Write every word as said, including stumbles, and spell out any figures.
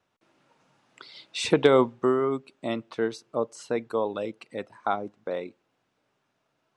Shadow Brook enters Otsego Lake at Hyde Bay.